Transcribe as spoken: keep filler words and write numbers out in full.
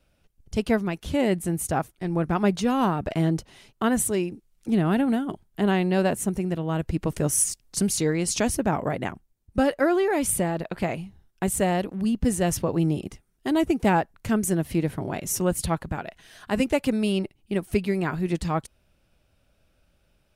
take care of my kids and stuff? And what about my job? And honestly, you know, I don't know. And I know that's something that a lot of people feel s- some serious stress about right now. But earlier I said, okay, I said, we possess what we need. And I think that comes in a few different ways. So let's talk about it. I think that can mean, you know, figuring out who to talk to.